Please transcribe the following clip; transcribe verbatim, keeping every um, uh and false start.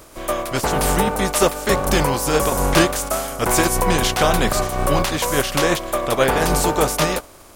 Wirst vom Freebeat zerfickt, den du selber pickst. Erzählst mir, ich kann nix und ich wär schlecht, dabei rennt sogar Snee